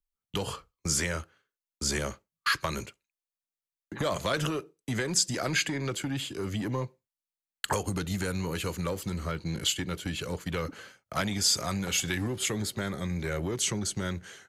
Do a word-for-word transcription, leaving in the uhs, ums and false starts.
doch sehr, sehr spannend. Ja, weitere Events, die anstehen natürlich, wie immer. Auch über die werden wir euch auf dem Laufenden halten. Es steht natürlich auch wieder einiges an. Es steht der Europe's Strongest Man an, der World's Strongest Man.